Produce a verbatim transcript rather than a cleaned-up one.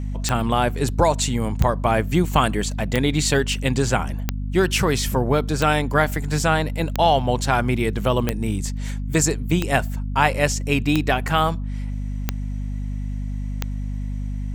Time Live is brought to you in part by Viewfinder's Identity Search and Design. Your choice for web design, graphic design, and all multimedia development needs. Visit V F I S A D dot com